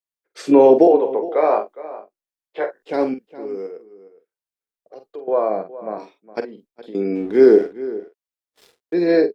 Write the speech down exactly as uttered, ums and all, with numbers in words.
スノーボードとか、キャ、キャンプ、あとは、まあ、ハイキング、で、